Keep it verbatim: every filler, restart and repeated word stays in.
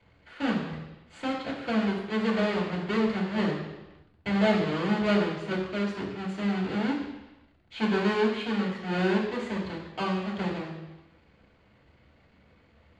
Such a friend is Isabella had been to her, and then the only brother so closely concerned in it, she believed she must waive the subject altogether.